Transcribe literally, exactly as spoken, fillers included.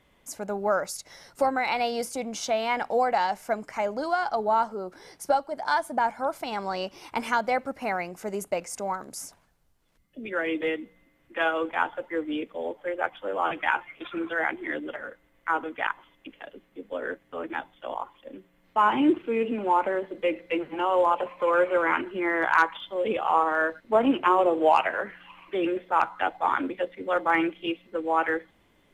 For the worst. Former N A U student Cheyenne Orta from Kailua, Oahu, spoke with us about her family and how they're preparing for these big storms. Be ready to go gas up your vehicles. There's actually a lot of gas stations around here that are out of gas because people are filling up so often. Buying food and water is a big thing. I know a lot of stores around here actually are running out of water being stocked up on because people are buying cases of water.